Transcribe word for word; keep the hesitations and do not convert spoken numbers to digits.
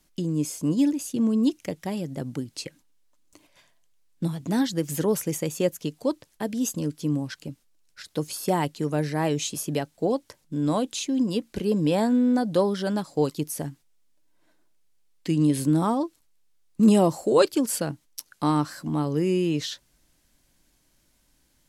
и не снилась ему никакая добыча. Но однажды взрослый соседский кот объяснил Тимошке, что всякий уважающий себя кот ночью непременно должен охотиться. «Ты не знал? Не охотился? Ах, малыш!»